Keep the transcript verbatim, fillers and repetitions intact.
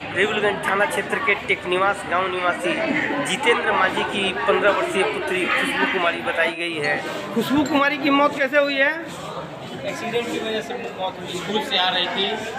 देवलगंज थाना क्षेत्र के टेकनिवास गांव निवासी जितेंद्र मांझी की पंद्रह वर्षीय पुत्री खुशबू कुमारी बताई गई है। खुशबू कुमारी की मौत कैसे हुई है? एक्सीडेंट की वजह से मौत हुई। स्कूल से आ रही थी।